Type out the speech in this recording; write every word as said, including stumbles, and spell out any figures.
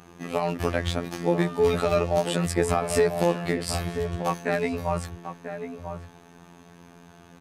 ground protection, वो भी cool colour options के साथ, सेफ फॉर किड्स, ऑक्टेनिंग और